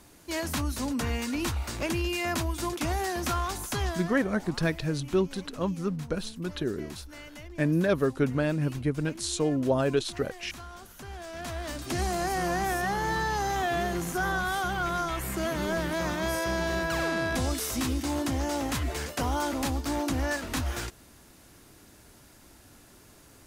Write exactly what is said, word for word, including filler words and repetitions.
The great architect has built it of the best materials, and never could man have given it so wide a stretch.